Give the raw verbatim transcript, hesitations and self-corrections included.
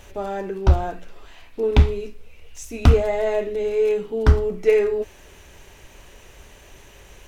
Paluat unit siele hudeu